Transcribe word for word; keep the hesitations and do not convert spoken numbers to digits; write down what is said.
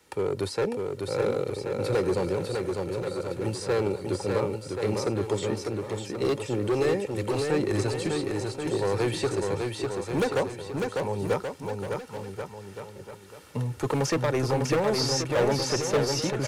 de scène, de scène, euh, une scène avec des ambiances, avec des ambiances, une scène de combat, de une scène de poursuite, et tu nous donnais des conseils et des astuces, et des astuces pour réussir ces scènes. D'accord, d'accord, on y va, on y va, on y va. On peut commencer par les ambiances, par exemple cette scène-ci que